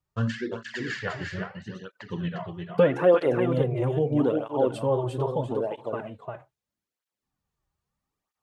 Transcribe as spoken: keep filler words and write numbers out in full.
们吃这个芝士啊，芝士啊，这个这个味道，味道。对，它有点它有点黏糊糊的，然后所有东西都混合在一块一块。